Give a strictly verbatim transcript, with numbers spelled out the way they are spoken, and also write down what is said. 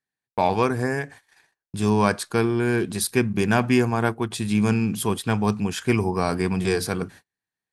Power है जो आजकल, जिसके बिना भी हमारा कुछ जीवन सोचना बहुत मुश्किल होगा आगे, मुझे ऐसा लगता है।